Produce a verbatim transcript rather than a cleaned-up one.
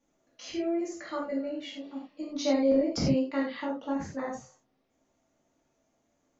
Curious combination of ingenuity and helplessness.